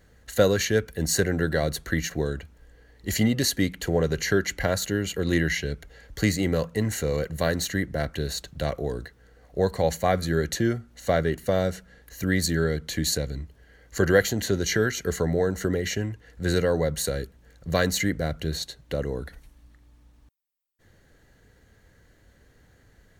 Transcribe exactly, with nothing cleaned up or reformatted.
fellowship, and sit under God's preached word. If you need to speak to one of the church pastors or leadership, please email info at vine street baptist dot org or call five oh two, five eight five, three oh two seven. For directions to the church or for more information, visit our website, vine street baptist dot org.